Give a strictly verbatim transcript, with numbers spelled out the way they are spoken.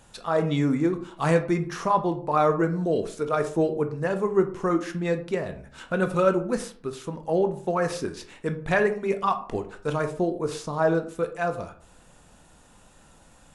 I knew you. I have been troubled by a remorse that I thought would never reproach me again, and have heard whispers from old voices impelling me upward that I thought were silent for ever.